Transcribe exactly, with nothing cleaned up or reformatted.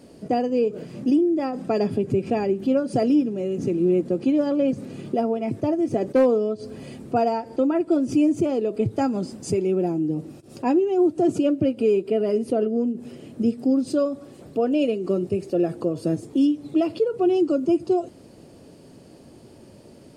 Tarde linda para festejar y quiero salirme de ese libreto. Quiero darles las buenas tardes a todos para tomar conciencia de lo que estamos celebrando. A mí me gusta siempre que, que realizo algún discurso poner en contexto las cosas y las quiero poner en contexto